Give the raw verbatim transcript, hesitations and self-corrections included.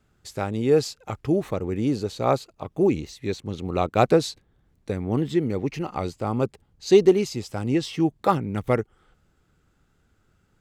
پاکستانی یس اٹھۄہُ فروری زٕ ساس اکۄہُ عیسویَس منٛز مُلاقاتس تٔمۍ ووٚن زِ مےٚ وُچھ نہٕ آز تامَتھ سعید علی سیستانی یس ہیوٗ کانٛہہ نفر